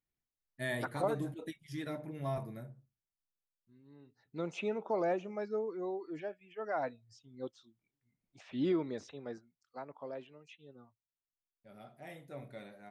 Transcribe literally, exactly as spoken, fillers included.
É, e cada Acorda? dupla tem que girar para um lado, né? Hum, não tinha no colégio, mas eu, eu, eu já vi jogarem, assim, em outros, em filme, assim, mas lá no colégio não tinha, não. Aham. É, então, cara,